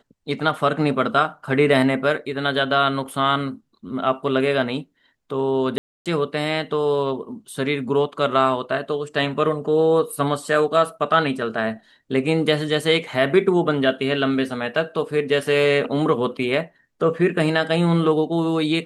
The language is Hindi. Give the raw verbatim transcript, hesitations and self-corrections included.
इतना फर्क नहीं पड़ता, खड़ी रहने पर इतना ज्यादा नुकसान आपको लगेगा नहीं। तो जब बच्चे होते हैं तो शरीर ग्रोथ कर रहा होता है, तो उस टाइम पर उनको समस्याओं का पता नहीं चलता है। लेकिन जैसे जैसे एक हैबिट वो बन जाती है लंबे समय तक, तो फिर जैसे उम्र होती है, तो फिर कहीं ना कहीं उन लोगों को ये